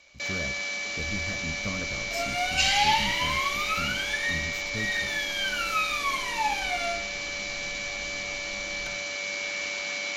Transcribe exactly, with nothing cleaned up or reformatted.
dread that he hadn't thought about since he had ridden back to camp in his tow truck.